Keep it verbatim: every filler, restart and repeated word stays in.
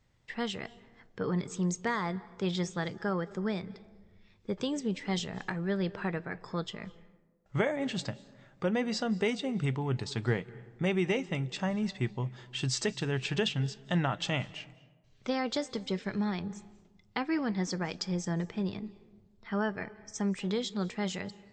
treasure it, but when it seems bad, they just let it go with the wind. The things we treasure are really part of our culture. Very interesting. But maybe some Beijing people would disagree. Maybe they think Chinese people should stick to their traditions and not change. They are just of different minds. Everyone has a right to his own opinion. However, some traditional treasures